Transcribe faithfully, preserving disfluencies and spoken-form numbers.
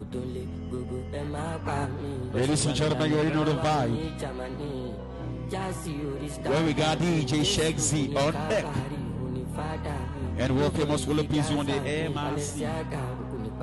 Ladies and gentlemen, you already know the vibe. Where we got D J Shagzy on deck. And we're famous Philippines on the M R C.